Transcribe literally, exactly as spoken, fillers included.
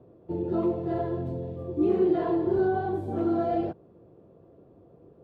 công tâm như là mưa rơi.